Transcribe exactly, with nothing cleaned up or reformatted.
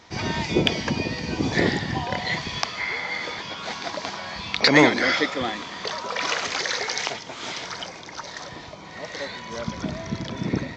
Come on. Don't take the line.